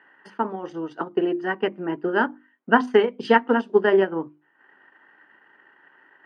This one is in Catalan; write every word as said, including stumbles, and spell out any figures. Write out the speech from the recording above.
famosos a utilitzar aquest mètode va ser Jacques l'Esbudellador.